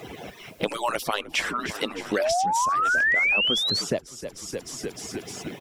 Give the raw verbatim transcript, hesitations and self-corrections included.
And we want to find truth and rest inside of that, God. Help us to set, set, set, set, set, set.